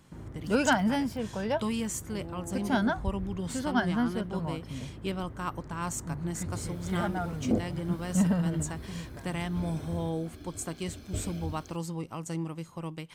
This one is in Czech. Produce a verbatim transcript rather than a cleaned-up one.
여기가 안산시일걸요? To jestli Alzheimerovu chorobu dostanu já nebo vy, je velká otázka. Dneska jsou známy určité genové sekvence, které mohou v podstatě způsobovat rozvoj Alzheimerovy choroby.